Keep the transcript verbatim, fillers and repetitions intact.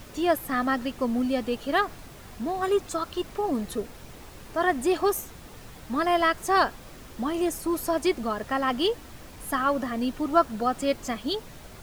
वित्तीय सामग्रीको मूल्य देखेर म अलि चकित पो हुन्छु। तर जे होस्, मलाई लाग्छ मैले सुसज्जित घरका लागि सावधानीपूर्वक बजेट चाहिँ